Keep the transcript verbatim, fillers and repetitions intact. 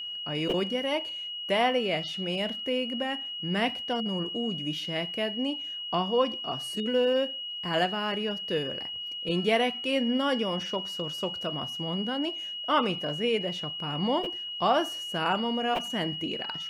A jó gyerek teljes mértékben megtanul úgy viselkedni, ahogy a szülő elvárja tőle. Én gyerekként nagyon sokszor szoktam azt mondani, amit az édesapám mond, az számomra a szentírás.